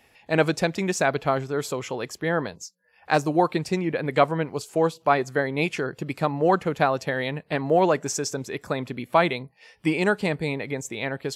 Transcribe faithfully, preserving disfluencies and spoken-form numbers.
and of attempting to sabotage their social experiments. As the war continued and the government was forced by its very nature to become more totalitarian and more like the systems it claimed to be fighting, the inner campaign against the anarchist